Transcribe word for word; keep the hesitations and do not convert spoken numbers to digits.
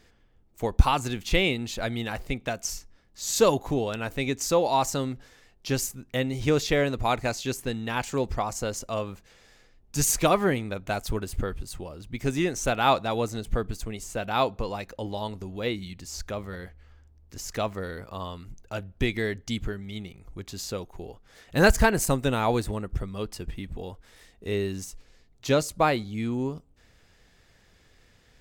for positive change, I mean, I think that's so cool. And I think it's so awesome. Just, and he'll share in the podcast just the natural process of discovering that that's what his purpose was, because he didn't set out, that wasn't his purpose when he set out, but like along the way you discover discover um a bigger, deeper meaning, which is so cool. And that's kind of something I always want to promote to people, is just by you